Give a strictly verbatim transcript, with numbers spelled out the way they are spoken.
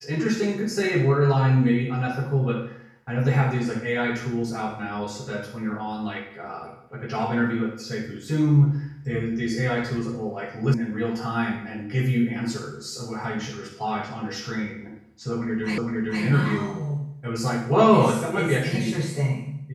interesting, you could say, borderline maybe unethical, but I know they have these like A I tools out now so that when you're on like uh, like a job interview, let's say through Zoom, they have these A I tools that will like listen in real time and give you answers of how you should reply on your screen, so that when you're doing when you're doing an interview, it was like, whoa, that might be actually interesting.